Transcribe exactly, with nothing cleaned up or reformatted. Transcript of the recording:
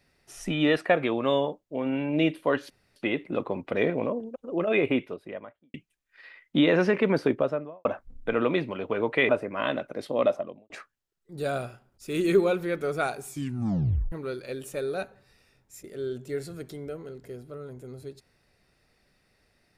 Sí descargué uno, un Need for Speed, lo compré, uno, uno viejito, se llama Heat. Y ese es el que me estoy pasando ahora. Pero lo mismo, le juego que la semana, tres horas a lo mucho. Ya, sí, yo igual, fíjate, o sea, sí, por ejemplo, el, el Zelda, sí, el Tears of the Kingdom, el que es para la Nintendo Switch,